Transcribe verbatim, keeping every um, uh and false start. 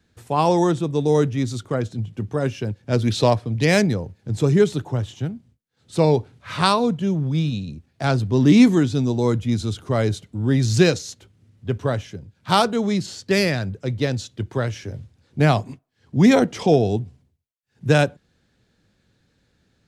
followers of the Lord Jesus Christ into depression, as we saw from Daniel. And so here's the question. So how do we, as believers in the Lord Jesus Christ, resist depression? How do we stand against depression? Now, we are told that